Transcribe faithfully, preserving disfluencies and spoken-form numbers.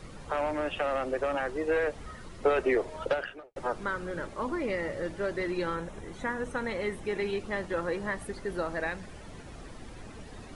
تمام شنوندگان عزیز رادیو. ممنونم. آقای جادریان، شهرستان ازگله یکی از جاهایی هستش که ظاهراً